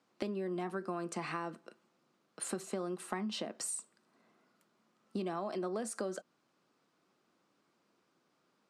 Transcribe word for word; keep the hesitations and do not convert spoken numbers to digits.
then you're never going to have fulfilling friendships. You know, and the list goes